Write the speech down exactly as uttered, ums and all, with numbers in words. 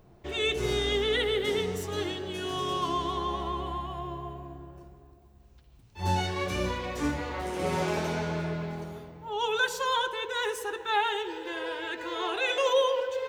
Lasciate d'esser belle, care luci,